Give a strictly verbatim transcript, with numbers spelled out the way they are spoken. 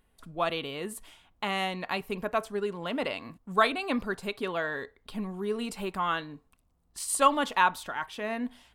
what it is. And I think that that's really limiting. Writing in particular can really take on so much abstraction